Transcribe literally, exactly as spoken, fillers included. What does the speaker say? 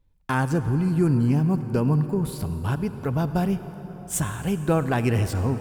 आजभोलि यो नियामक दमनको सम्भावित प्रभावबारे साह्रै डर लागिरहेछ हौ।